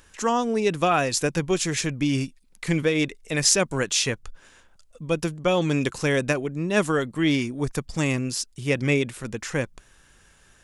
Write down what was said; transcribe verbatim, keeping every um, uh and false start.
strongly advised that the butcher should be conveyed in a separate ship, but the bellman declared that would never agree with the plans he had made for the trip.